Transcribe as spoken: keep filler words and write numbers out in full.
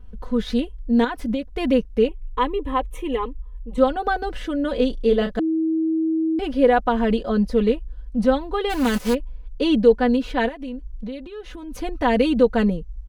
খুশি নাচ দেখতে দেখতে আমি ভাবছিলাম জনমানবশূন্য এই এলাকা ঘেরা পাহাড়ি অঞ্চলে জঙ্গলের মাঝে এই দোকানি সারাদিন রেডিও শুনছেন তার এই দোকানে।